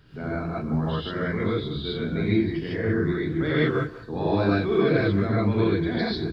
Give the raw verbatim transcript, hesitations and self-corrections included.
And more strenuous and sitting in the easy chair to read your paper, so all that food has become fully digested.